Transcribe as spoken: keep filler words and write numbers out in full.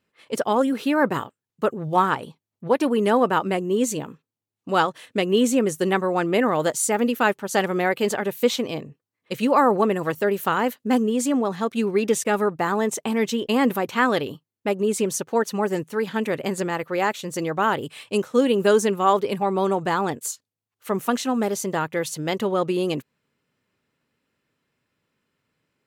It's all you hear about. But why? What do we know about magnesium? Well, magnesium is the number one mineral that seventy-five percent of Americans are deficient in. If you are a woman over thirty-five, magnesium will help you rediscover balance, energy, and vitality. Magnesium supports more than three hundred enzymatic reactions in your body, including those involved in hormonal balance. From functional medicine doctors to mental well-being and